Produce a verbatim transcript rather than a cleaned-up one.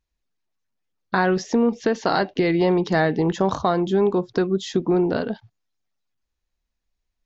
عروسیمون سه ساعت گریه میکردیم چون خانجون گفته بود شگون داره.